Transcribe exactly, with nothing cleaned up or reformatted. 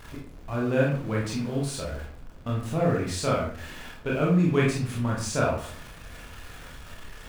I learned waiting also, and thoroughly so, but only waiting for myself.